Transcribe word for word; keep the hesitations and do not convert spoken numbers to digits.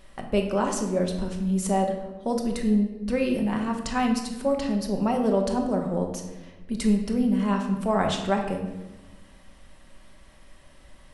A big glass of yours, Puffin, he said, holds between three and a half times to four times what my little tumbler holds. Between three and a half and four, I should reckon.